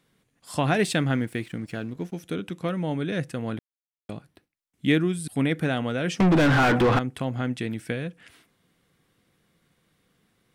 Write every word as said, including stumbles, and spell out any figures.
خواهرش هم همین فکر رو میکرد، میگفت افتاده تو کار معامله احتمالی. یه روز خونه پدر مادرشون بودن هر دو، هم تام هم جنیفر.